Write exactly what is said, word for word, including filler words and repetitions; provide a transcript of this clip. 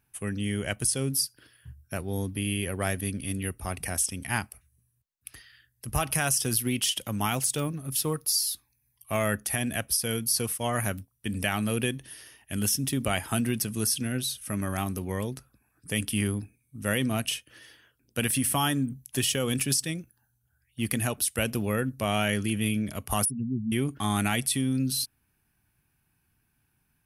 for new episodes that will be arriving in your podcasting app. The podcast has reached a milestone of sorts. Our ten episodes so far have been downloaded and listened to by hundreds of listeners from around the world. Thank you very much. But if you find the show interesting, you can help spread the word by leaving a positive review on iTunes,